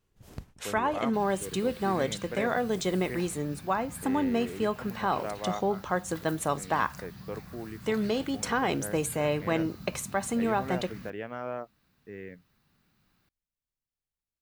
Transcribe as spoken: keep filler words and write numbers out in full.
Fry and Morris do acknowledge that there are legitimate reasons why someone may feel compelled to hold parts of themselves back. There may be times, they say, when expressing your authentic